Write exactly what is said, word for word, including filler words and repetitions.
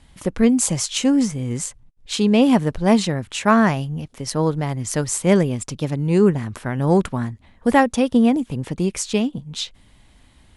If the princess chooses, she may have the pleasure of trying if this old man is so silly as to give a new lamp for an old one without taking anything for the exchange.